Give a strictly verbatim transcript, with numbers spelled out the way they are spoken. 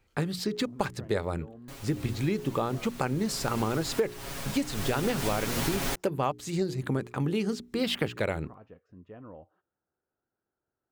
امہ سۭتۍ چھ پژھ بیہوان ز بجلی دکان چھ پننس سامانس پیٹھ یژھ جامع وارنٹی تہٕ واپسی ہنٛز حکمت عملی ہنٛز پیشکش کران۔